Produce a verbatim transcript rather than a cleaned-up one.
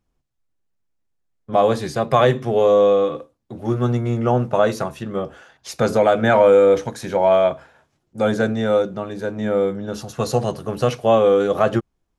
Bah ouais, c'est ça. Pareil pour euh, Good Morning England, pareil, c'est un film euh, qui se passe dans la mer. Euh, je crois que c'est genre euh, dans les années, euh, dans les années euh, mille neuf cent soixante, un truc comme ça, je crois. euh, radio.